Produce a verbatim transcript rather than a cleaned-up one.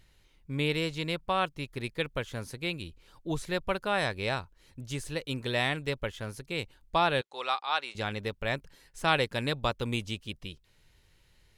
मेरे जनेहे भारती क्रिकट प्रशंसकें गी उसलै भड़काया गेआ जिसलै इंग्लैंड दे प्रशंसकें भारत कोला हारी जाने दे परैंत्त साढ़े कन्नै बदतमीजी कीती।